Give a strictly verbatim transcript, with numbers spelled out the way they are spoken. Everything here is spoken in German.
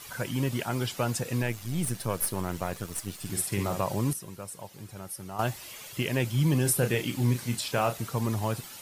Ukraine, die angespannte Energiesituation, ein weiteres wichtiges Thema bei uns und das auch international. Die Energieminister der E U-Mitgliedstaaten kommen heute